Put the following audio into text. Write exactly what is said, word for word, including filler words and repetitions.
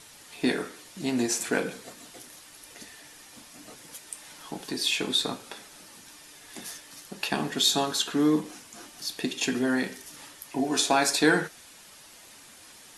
here in this thread. Hope this shows up. A countersunk screw is pictured very oversized here.